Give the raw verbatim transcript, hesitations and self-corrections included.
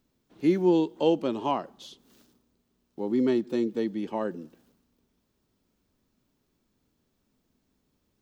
He will open hearts where we may think they be hardened.